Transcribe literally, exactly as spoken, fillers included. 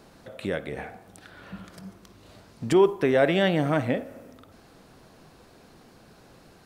किया गया है। जो तैयारियां यहाँ हैं